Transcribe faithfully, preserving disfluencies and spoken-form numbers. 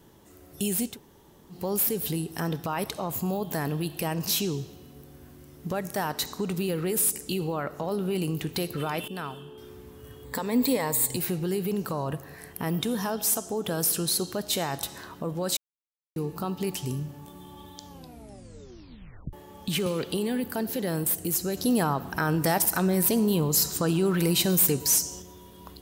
Is it impulsively and bite off more than we can chew? But that could be a risk you are all willing to take right now. Comment yes if you believe in God, and do help support us through Super Chat or watch the video completely. Your inner confidence is waking up, and that's amazing news for your relationships.